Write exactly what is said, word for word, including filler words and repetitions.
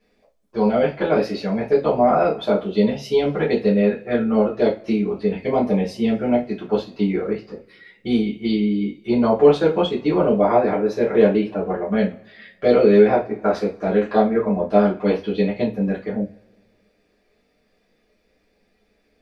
Que una vez que la decisión esté tomada, o sea, tú tienes siempre que tener el norte activo, tienes que mantener siempre una actitud positiva, ¿viste? Y, y, y no por ser positivo no vas a dejar de ser realista, por lo menos, pero debes ace- aceptar el cambio como tal, pues tú tienes que entender que es un